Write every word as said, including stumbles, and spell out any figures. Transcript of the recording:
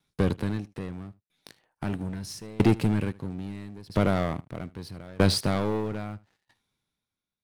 experta en el tema, alguna serie que me recomiendes para, para empezar a ver hasta ahora.